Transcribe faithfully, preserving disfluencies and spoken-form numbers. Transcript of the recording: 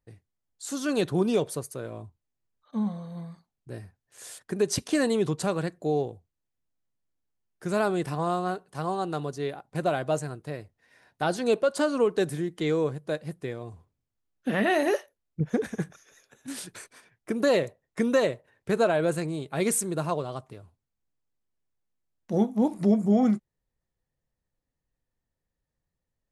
네. 수중에 돈이 없었어요. 어, 네. 근데 치킨은 이미 도착을 했고, 그 사람이 당황한, 당황한 나머지 배달 알바생한테 나중에 뼈 찾으러 올 때 드릴게요. 했다, 했대요. 에? 근데, 근데 배달 알바생이 알겠습니다 하고 나갔대요. 뭐, 뭐, 뭐, 뭔,